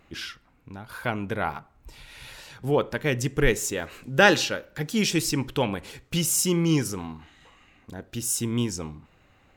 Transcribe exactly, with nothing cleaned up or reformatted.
да, хандра. Вот, такая депрессия. Дальше, какие еще симптомы? Пессимизм. Да, пессимизм.